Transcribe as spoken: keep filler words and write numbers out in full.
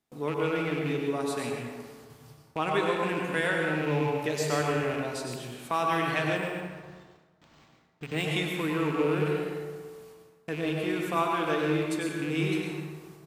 Lord willing, it will be a blessing. Why don't we open in prayer and then we'll get started in our message. Father in heaven, we thank you for your word. I thank you, Father, that you took me